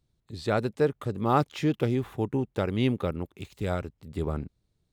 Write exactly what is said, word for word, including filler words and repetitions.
زِیٛادٕ تر خدمات چھِ تۄہہِ فوٹو ترمیم کرنُک اختیار تہِ دِوان۔